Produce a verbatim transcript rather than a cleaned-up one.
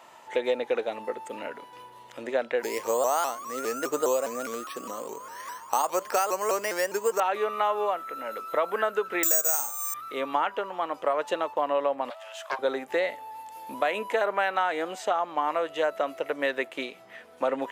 అట్లాగైనా ఇక్కడ కనబడుతున్నాడు. అందుకే అంటాడు, యెహోవా నీవెందుకు దూరంగా నిల్చున్నావు, ఆపత్కాలంలో నీవెందుకు దాగి ఉన్నావు అంటున్నాడు. ప్రభునందు ప్రియులారా, ఈ మాటను మన ప్రవచన కోణంలో మనం చూసుకోగలిగితే భయంకరమైన హింస మానవ జాతి అంతటి మీదకి, మరి